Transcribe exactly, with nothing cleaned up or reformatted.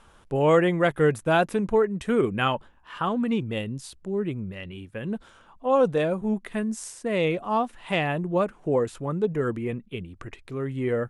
Sporting records, that's important too. Now, how many men, sporting men even, are there who can say offhand what horse won the Derby in any particular year?